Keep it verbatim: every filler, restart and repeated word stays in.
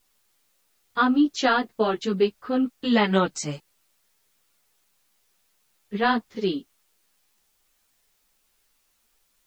আমি চাঁদ পর্যবেক্ষণ la noche. রাত্রি